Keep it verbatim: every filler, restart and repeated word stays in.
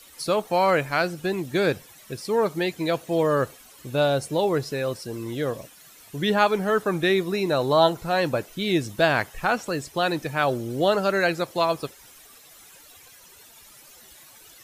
so far it has been good. It's sort of making up for the slower sales in Europe. We haven't heard from Dave Lee in a long time, but he is back. Tesla is planning to have one hundred exaflops of